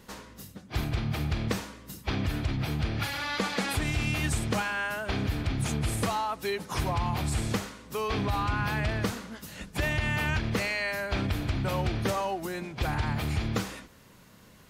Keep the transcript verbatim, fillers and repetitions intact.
These ran too far, they've crossed the line. There ain't no going back.